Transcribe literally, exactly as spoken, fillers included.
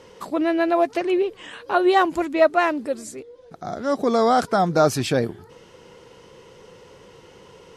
خونه ننوتلی وي او یا هم پر بیابان ګرځي. هغه خو له وخته همداسې شی و.